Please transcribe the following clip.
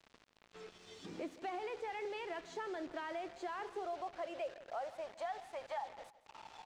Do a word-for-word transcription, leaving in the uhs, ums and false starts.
इस पहले चरण में रक्षा मंत्रालय चार सौ रोबो खरीदे और इसे जल्द से जल्द